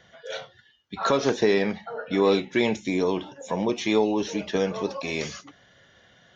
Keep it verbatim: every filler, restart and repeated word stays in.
Because of him, you are a green field from which he always returns with game.